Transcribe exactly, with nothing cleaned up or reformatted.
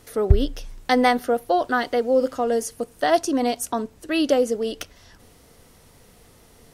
for a week, and then for a fortnight they wore the collars for thirty minutes on three days a week.